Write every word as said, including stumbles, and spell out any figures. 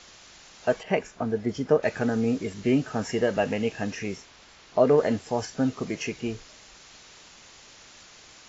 A tax on the digital economy is being considered by many countries, although enforcement could be tricky.